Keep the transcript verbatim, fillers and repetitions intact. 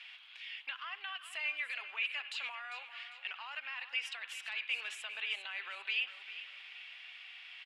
Now, I'm not saying you're going to wake up tomorrow and automatically start Skyping with somebody in Nairobi.